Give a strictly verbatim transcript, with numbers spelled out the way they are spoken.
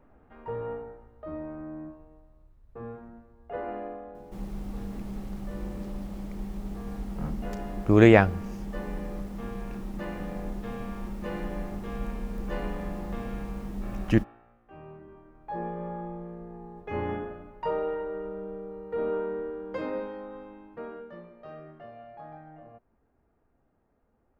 รู้หรือยังหยุด